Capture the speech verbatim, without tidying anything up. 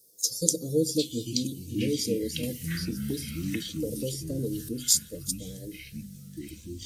Чухал агуулгыг бүхий нээж явуулаад хэлбэл их борлуулалтаа нэгдүүлж болж байна.